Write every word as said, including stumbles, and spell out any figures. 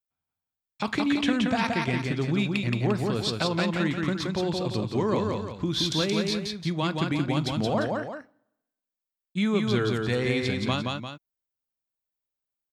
How can, How can you turn, you turn back, back again to the weak, weak and worthless and elementary principles of the world, world whose slaves, slaves you want, you want to be, to be once, once more? more? You, you observe days and months.